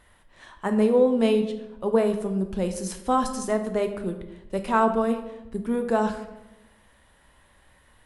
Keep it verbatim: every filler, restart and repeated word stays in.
And they all made away from the place as fast as ever they could, the cowboy, the Gruagach,